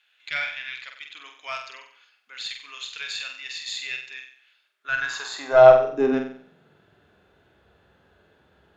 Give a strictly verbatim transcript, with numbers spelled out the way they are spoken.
en el capítulo cuatro, versículos trece al diecisiete, la necesidad de